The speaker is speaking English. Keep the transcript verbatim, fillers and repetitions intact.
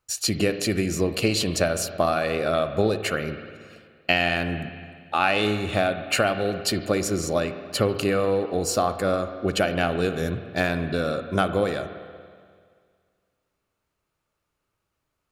to get to these location tests by uh, bullet train. And I had traveled to places like Tokyo, Osaka, which I now live in, and uh, Nagoya.